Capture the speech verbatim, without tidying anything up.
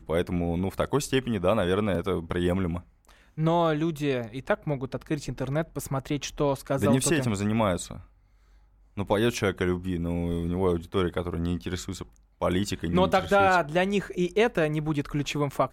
Поэтому, ну, в такой степени, да, наверное, это приемлемо. Но люди и так могут открыть интернет, посмотреть, что сказал... Да не все этим занимаются. Ну, поет человек о любви, но у него аудитория, которая не интересуется политикой, не Но интересуется... тогда для них и это не будет ключевым фактором.